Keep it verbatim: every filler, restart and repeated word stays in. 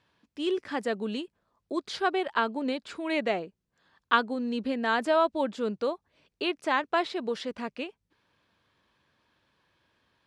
তিল খাজাগুলি উৎসবের আগুনে ছুঁড়ে দেয়, আগুন নিভে না যাওয়া পর্যন্ত এর চারপাশে বসে থাকে।